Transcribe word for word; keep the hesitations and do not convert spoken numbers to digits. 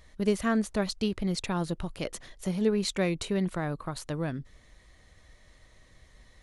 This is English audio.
with his hands thrust deep in his trouser pockets, Sir Hilary strode to and fro across the room.